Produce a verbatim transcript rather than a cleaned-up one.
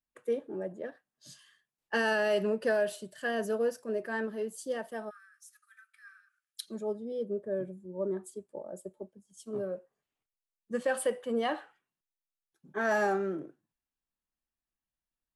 on va dire. Euh, et donc, euh, je suis très heureuse qu'on ait quand même réussi à faire euh, ce colloque euh, aujourd'hui. Et donc, euh, je vous remercie pour euh, cette proposition de, de faire cette plénière. Euh,